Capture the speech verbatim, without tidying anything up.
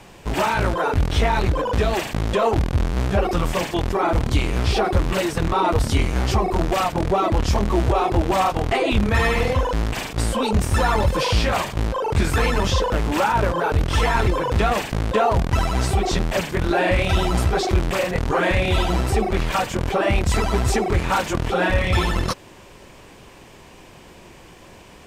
Ride around Cali with dope, dope. Pedal to the floor, full throttle, yeah. Shotgun blazing models, yeah. Trunk a wobble, wobble, trunk a wobble, wobble. Hey man, sweet and sour for sure. Cause ain't no shit like ride around in Cali with dope, dope. Switching every lane, especially when it rains. Two big hydroplane, triple two big hydroplane.